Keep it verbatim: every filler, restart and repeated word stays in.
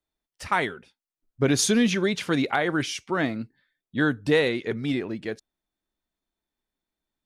tired. But as soon as you reach for the Irish Spring, your day immediately gets